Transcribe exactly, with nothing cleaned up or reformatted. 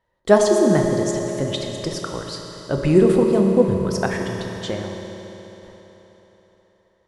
Just as the Methodist had finished his discourse, a beautiful young woman was ushered into the jail.